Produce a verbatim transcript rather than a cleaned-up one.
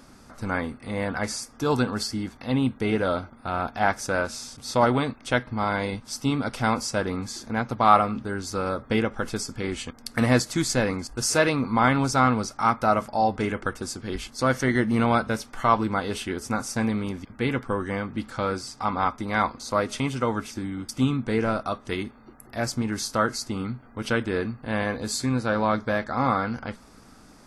tonight, and I still didn't receive any beta uh, access. So I went, checked my Steam account settings, and at the bottom there's a beta participation, and it has two settings. The setting mine was on was opt out of all beta participation. So I figured, you know what, that's probably my issue. It's not sending me the beta program because I'm opting out. So I changed it over to Steam Beta Update, asked me to start Steam, which I did, and as soon as I logged back on, I